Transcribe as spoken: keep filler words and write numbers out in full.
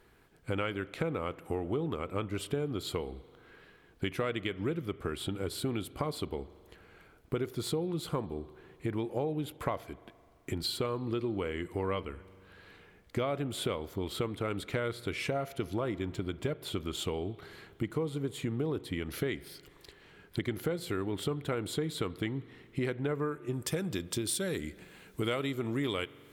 and either cannot or will not understand the soul. They try to get rid of the person as soon as possible. But if the soul is humble, it will always profit in some little way or other. God himself will sometimes cast a shaft of light into the depths of the soul because of its humility and faith. The confessor will sometimes say something he had never intended to say, without even reali-